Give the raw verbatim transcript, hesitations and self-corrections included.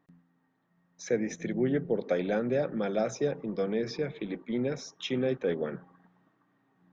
Se distribuye por Tailandia, Malasia, Indonesia, Filipinas, China y Taiwán.